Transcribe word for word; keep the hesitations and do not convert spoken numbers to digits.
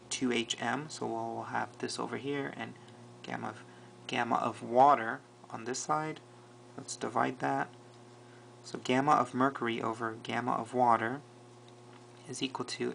two H M, so we'll have this over here, and gamma of, gamma of water on this side. Let's divide that. So gamma of mercury over gamma of water is equal to